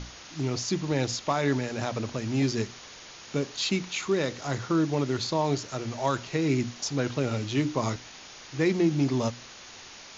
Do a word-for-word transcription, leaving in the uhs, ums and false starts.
you know, Superman, Spider-Man happen to play music. But Cheap Trick, I heard one of their songs at an arcade, somebody playing on a jukebox. They made me love it.